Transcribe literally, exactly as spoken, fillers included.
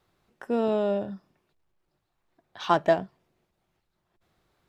个好的。